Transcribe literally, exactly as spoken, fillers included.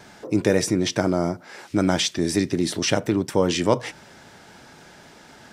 интересни неща на, на нашите зрители и слушатели от твоя живот.